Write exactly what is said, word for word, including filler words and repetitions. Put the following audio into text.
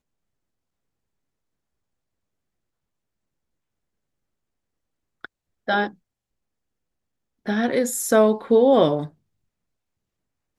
That that is so cool.